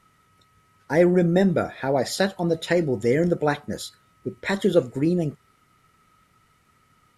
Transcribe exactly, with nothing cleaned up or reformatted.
I remember how I sat on the table there in the blackness, with patches of green and